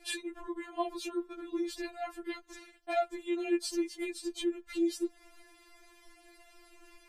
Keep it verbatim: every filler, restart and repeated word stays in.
Senior Program Officer of the Middle East and Africa at the United States Institute of Peace.